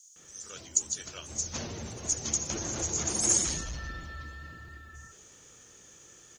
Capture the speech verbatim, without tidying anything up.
رادیو تهران.